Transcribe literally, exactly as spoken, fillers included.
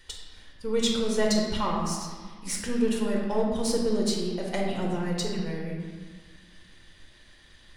The rich closeted past excluded for him all possibility of any other itinerary.